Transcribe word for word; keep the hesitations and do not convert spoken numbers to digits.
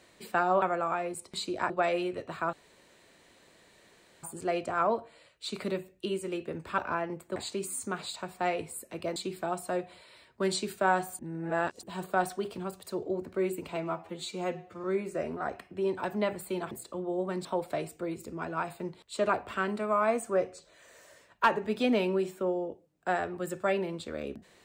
She felt paralysed. She, the way that the house is laid out, she could have easily been pat, and actually smashed her face against she fell. So when she first met, her first week in hospital, all the bruising came up, and she had bruising like the I've never seen a wall when whole face bruised in my life, and she had like panda eyes, which at the beginning we thought um, was a brain injury.